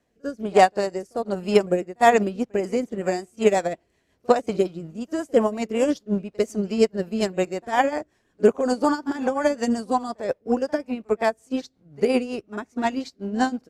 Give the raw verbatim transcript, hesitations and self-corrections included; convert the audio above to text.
Të zgjatoj edhe sot në vijën bregdetare me gjithë prezencën e vranësirave thuajse gjatë gjithë ditës. Termometri është mbi pesëmbëdhjetë në vijën bregdetare, ndërkohë në zonat malore dhe në zonat e ulëta kemi përkatësisht deri maksimalisht nëntë